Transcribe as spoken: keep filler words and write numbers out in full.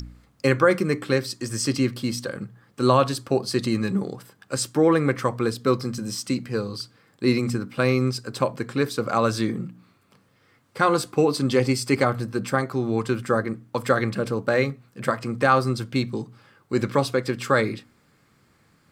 In a break in the cliffs is the city of Keystone, the largest port city in the north, a sprawling metropolis built into the steep hills leading to the plains atop the cliffs of Alazoon. Countless ports and jetties stick out into the tranquil waters of Dragon, of Dragon Turtle Bay, attracting thousands of people with the prospect of trade.